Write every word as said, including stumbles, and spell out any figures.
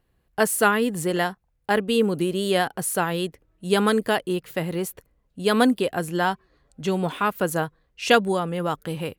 الصعید ضلع عربی مديرية الصعيد یمن کا ایک فہرست یمن کے اضلاع جو محافظہ شبوہ میں واقع ہے۔